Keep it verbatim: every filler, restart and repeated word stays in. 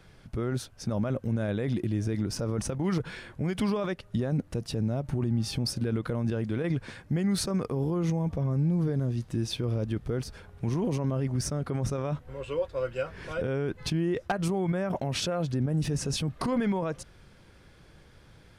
Pulse, c'est normal, on est à l'Aigle et les aigles ça vole, ça bouge. On est toujours avec Yann, Tatiana pour l'émission C'est de la locale en direct de l'Aigle, mais nous sommes rejoints par un nouvel invité sur Radio Pulse. Bonjour Jean-Marie Goussin, comment ça va ? Bonjour, ça va bien. Ouais. Euh, tu es adjoint au maire en charge des manifestations commémoratives.